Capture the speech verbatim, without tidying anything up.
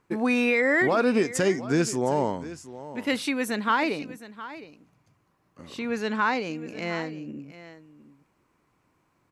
Weird. Why did it take this long? Because she was in hiding. She was in hiding. She was in hiding, and